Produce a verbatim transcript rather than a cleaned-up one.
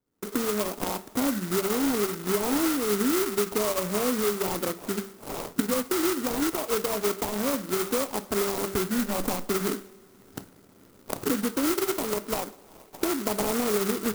है आपका ज्ञान, ज्ञान ही विजय है, ये याद रखिए। जैसे ही ज्ञान का उदय होता है विजय अपने आप ही हो जाते हैं। तो जितेंद्र का मतलब सिर्फ दबाना नहीं,